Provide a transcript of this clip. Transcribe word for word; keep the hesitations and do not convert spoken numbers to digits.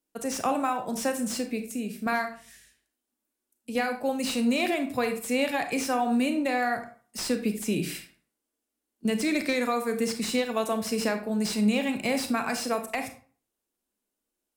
Dat is allemaal ontzettend subjectief. Maar jouw conditionering projecteren is al minder subjectief. Natuurlijk kun je erover discussiëren wat dan precies jouw conditionering is. Maar als je dat echt